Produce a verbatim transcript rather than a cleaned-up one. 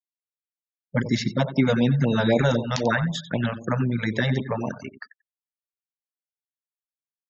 Participà activament en la Guerra dels Nou Anys en el front militar i diplomàtic.